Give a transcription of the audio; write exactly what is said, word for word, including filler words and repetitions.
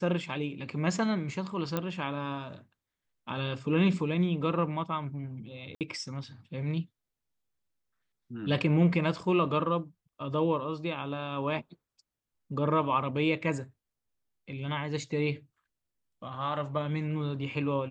اسرش عليه. لكن مثلا مش هدخل اسرش على على فلان الفلاني يجرب مطعم آه، اكس مثلا، فاهمني؟ مم. لكن ممكن ادخل اجرب، ادور قصدي على واحد جرب عربية كذا اللي انا عايز اشتريها، فهعرف بقى منه دي حلوة ولا